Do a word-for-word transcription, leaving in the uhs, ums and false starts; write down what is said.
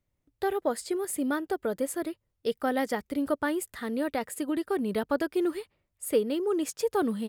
ଉତ୍ତର-ପଶ୍ଚିମ ସୀମାନ୍ତ ପ୍ରଦେଶରେ ଏକଲା ଯାତ୍ରୀଙ୍କ ପାଇଁ ସ୍ଥାନୀୟ ଟ୍ୟାକ୍ସିଗୁଡ଼ିକ ନିରାପଦ କି ନୁହେଁ, ସେ ନେଇ ମୁଁ ନିଶ୍ଚିତ ନୁହେଁ।